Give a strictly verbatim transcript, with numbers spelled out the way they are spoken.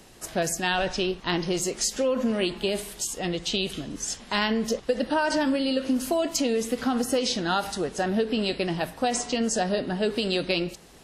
personality and his extraordinary gifts and achievements. And but the part I'm really looking forward to is the conversation afterwards. I'm hoping you're going to have questions. I hope, I'm hoping you're going to